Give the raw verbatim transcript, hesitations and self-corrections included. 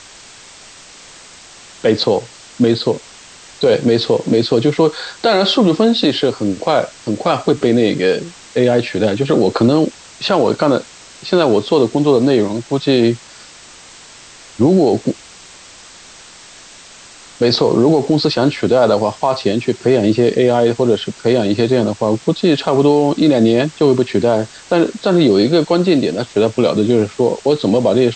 没错，没错，对，没错，没错。就说，当然，数据分析是很快很快会被那个 A I 取代。就是我可能像我干的，现在我做的工作的内容，估计如果没错，如果公司想取代的话，花钱去培养一些 A I 或者是培养一些这样的话，估计差不多一两年就会被取代。但是但是有一个关键点，它取代不了的就是说我怎么把这些